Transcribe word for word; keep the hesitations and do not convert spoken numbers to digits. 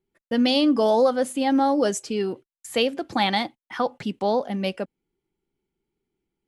The main goal of a C M O was to save the planet, help people, and make a